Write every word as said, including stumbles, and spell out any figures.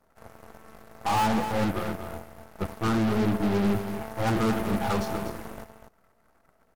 I, Amber, the furry living being, Amber in houses.